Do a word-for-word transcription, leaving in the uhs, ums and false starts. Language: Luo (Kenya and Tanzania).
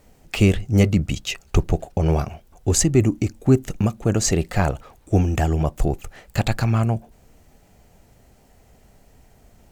Ker nyadibich to pok onwang'o. Osebedo e kweth makwedo sirikal kuom ndalo mathoth. Kata kamano